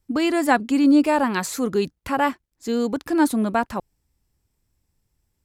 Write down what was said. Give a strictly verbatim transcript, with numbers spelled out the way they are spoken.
बै रोजाबगिरिनि गाराङा सुर गैथारा, जोबोद खोनासंनो बाथाव।